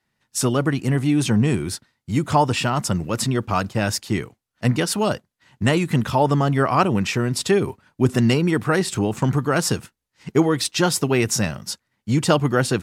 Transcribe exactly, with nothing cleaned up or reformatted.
Celebrity interviews or news, you call the shots on what's in your podcast queue. And guess what? Now you can call them on your auto insurance too with the Name Your Price tool from Progressive. It works just the way it sounds. You tell Progressive